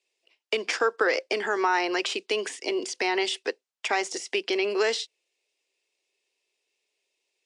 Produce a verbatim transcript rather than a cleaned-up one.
interpret in her mind. Like, she thinks in Spanish but tries to speak in English.